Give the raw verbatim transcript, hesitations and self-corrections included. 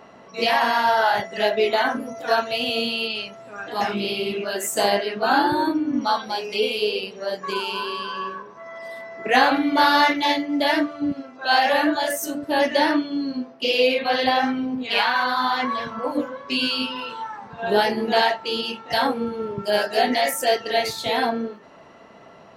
द्रविडं त्वमेव त्वमेव सर्वं मम देव देव ब्रह्मानन्दं परमसुखदं केवलं ज्ञानमूर्ति द्वन्द्वातीतं गगनसदृशं